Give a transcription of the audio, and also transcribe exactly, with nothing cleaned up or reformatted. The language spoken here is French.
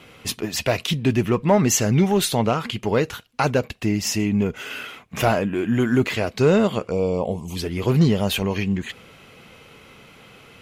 c'est pas un kit de développement, mais c'est un nouveau standard qui pourrait être adapté. C'est une, enfin, le, le, le créateur, euh, on, vous allez y revenir hein, sur l'origine du créateur.